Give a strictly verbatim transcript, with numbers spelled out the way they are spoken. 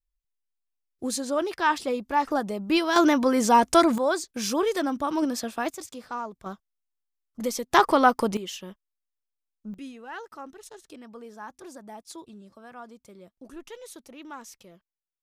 U sezoni kašlja i prehlade BioL nebulizator Voz žuri da nam pomogne sa švajcarskih Alpa, gde se tako lako diše. BioL kompresorski nebulizator za decu i njihove roditelje. Uključene su tri maske.